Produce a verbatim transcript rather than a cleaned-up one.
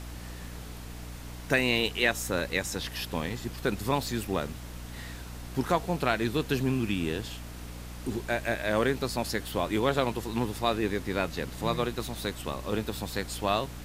têm essa, essas questões e, portanto, vão se isolando. Porque, ao contrário de outras minorias, a, a, a orientação sexual, e agora já não estou, não estou a falar de identidade de género, estou a falar de orientação sexual. A orientação sexual